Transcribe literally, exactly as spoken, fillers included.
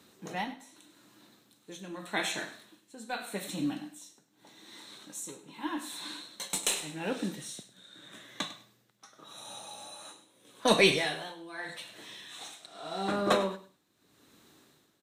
vent, there's no more pressure. So it's about fifteen minutes. Let's see what we have. I've not opened this. Oh, oh yeah, that'll work. Oh.